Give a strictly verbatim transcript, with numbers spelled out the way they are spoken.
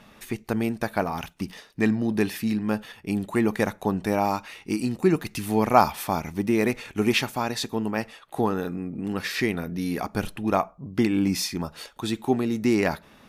perfettamente a calarti nel mood del film, in quello che racconterà e in quello che ti vorrà far vedere. Lo riesce a fare secondo me con una scena di apertura bellissima, così come l'idea